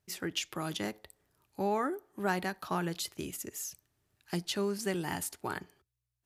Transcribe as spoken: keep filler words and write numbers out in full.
research project or write a college thesis. I chose the last one.